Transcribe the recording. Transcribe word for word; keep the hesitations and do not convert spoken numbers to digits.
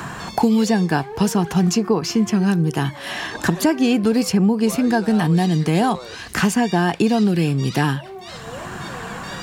고무장갑 벗어 던지고 신청합니다. 갑자기 노래 제목이 생각은 안 나는데요. 가사가 이런 노래입니다.